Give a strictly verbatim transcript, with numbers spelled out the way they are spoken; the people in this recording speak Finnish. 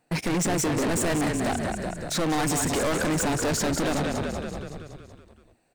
Ehkä lisäisin vielä sen, että suomalaisissakin organisaatioissa on todella